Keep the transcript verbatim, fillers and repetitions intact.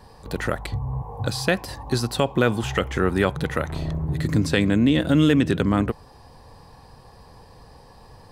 Octatrack. A set is the top level structure of the Octatrack. It can contain a near unlimited amount of